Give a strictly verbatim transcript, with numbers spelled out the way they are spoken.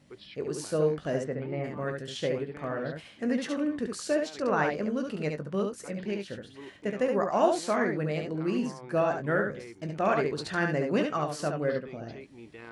It was so pleasant in Aunt Martha's shaded parlor, and the children took such delight in looking at the books and pictures that they were all sorry when Aunt Louise got nervous and thought it was time they went off somewhere to play.